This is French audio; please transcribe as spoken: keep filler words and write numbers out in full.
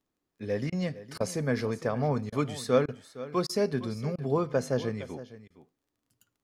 La ligne, tracée majoritairement au niveau du sol, possède de nombreux passages à niveau.